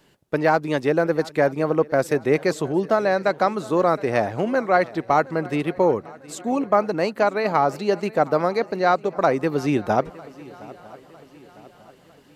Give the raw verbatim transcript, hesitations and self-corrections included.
ਪੰਜਾਬ ਦੀਆਂ ਜੇਲ੍ਹਾਂ ਦੇ ਵਿੱਚ ਕੈਦੀਆਂ ਵੱਲੋਂ ਪੈਸੇ ਦੇ ਕੇ ਸਹੂਲਤਾਂ ਲੈਣ ਦਾ ਕੰਮ ਜ਼ੋਰਾਂ ਤੇ ਹੈ। ਹਿਊਮਨ ਰਾਈਟਸ ਡਿਪਾਰਟਮੈਂਟ ਦੀ ਰਿਪੋਰਟ। ਸਕੂਲ ਬੰਦ ਨਹੀਂ ਕਰ ਰਹੇ, ਹਾਜ਼ਰੀ ਅੱਧੀ ਕਰ ਦੇਵਾਂਗੇ, ਪੰਜਾਬ ਤੋਂ ਪੜ੍ਹਾਈ ਦੇ ਵਜ਼ੀਰ ਦਾ